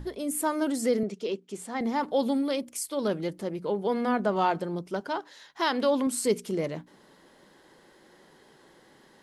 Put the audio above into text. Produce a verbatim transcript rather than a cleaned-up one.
İnsanlar üzerindeki etkisi hani hem olumlu etkisi de olabilir tabii ki o- onlar da vardır mutlaka hem de olumsuz etkileri.